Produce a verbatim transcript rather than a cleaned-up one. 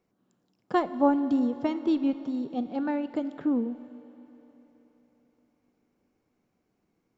Kat Von D, Fenty Beauty and American Crew